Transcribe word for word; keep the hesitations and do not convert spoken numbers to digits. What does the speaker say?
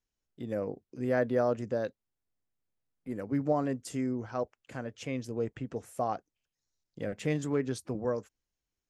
you know, the ideology that, you know, we wanted to help kind of change the way people thought, you know, change the way just the world